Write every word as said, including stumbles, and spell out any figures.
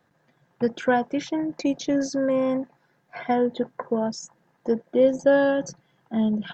The tradition teaches men how to cross the desert and